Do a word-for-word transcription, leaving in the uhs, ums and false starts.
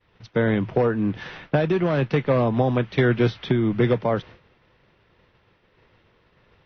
It's very important. And I did want to take a moment here just to big up our